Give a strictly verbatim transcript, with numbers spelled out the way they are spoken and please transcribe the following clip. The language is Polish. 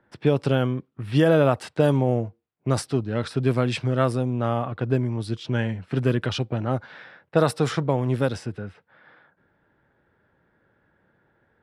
z Piotrem wiele lat temu na studiach. Studiowaliśmy razem na Akademii Muzycznej Fryderyka Chopina. Teraz to już chyba uniwersytet.